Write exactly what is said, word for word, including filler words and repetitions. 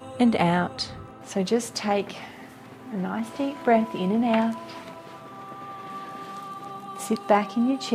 and out. So just take a nice deep breath in and out. Sit back in your chair.